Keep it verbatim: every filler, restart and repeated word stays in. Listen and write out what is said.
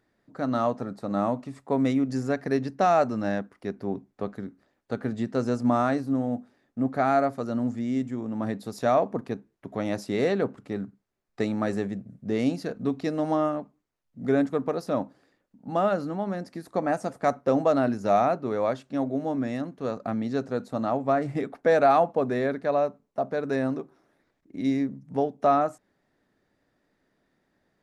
O canal tradicional que ficou meio desacreditado, né? Porque tu, tu, acre- tu acredita às vezes mais no, no cara fazendo um vídeo numa rede social, porque tu conhece ele, ou porque ele tem mais evidência, do que numa grande corporação. Mas no momento que isso começa a ficar tão banalizado, eu acho que em algum momento a, a mídia tradicional vai recuperar o poder que ela tá perdendo e voltar.